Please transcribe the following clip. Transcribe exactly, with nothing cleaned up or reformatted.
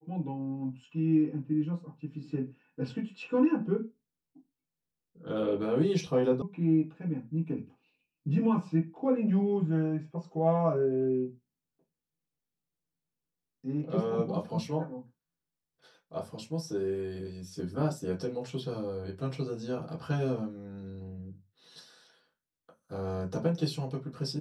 dans tout ce qui est intelligence artificielle. Est-ce que tu t'y connais un peu? Euh, bah oui, je travaille là-dedans. Ok, très bien, nickel. Dis-moi, c'est quoi les news? euh, Il se passe quoi? euh, Et qu'est-ce que tu en Euh, bah penses franchement, principalement? ah, franchement, c'est c'est vaste. Il y a tellement de choses, à- il y a plein de choses à dire. Après, euh, euh, t'as pas une question un peu plus précise?